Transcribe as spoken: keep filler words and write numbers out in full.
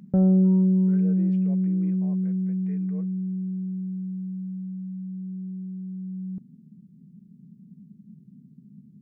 Valerie is dropping me off at Petain Road.